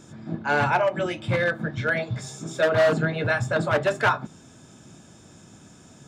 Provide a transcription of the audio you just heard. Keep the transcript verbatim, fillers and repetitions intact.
Uh, I don't really care for drinks, sodas, or any of that stuff, so I just got